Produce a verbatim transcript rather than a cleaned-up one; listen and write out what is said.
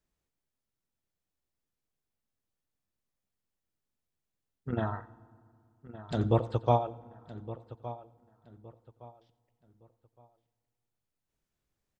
نعم. البرتقال. البرتقال. البرتقال. البرتقال.